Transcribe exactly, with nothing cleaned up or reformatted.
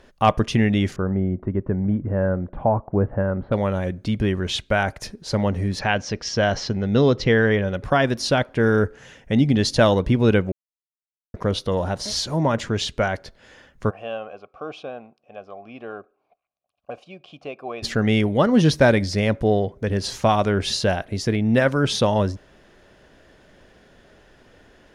opportunity for me to get to meet him, talk with him, someone I deeply respect, someone who's had success in the military and in the private sector. And you can just tell the people that have worked with Crystal have so much respect for him as a person and as a leader. A few key takeaways for me. One was just that example that his father set. He said he never saw his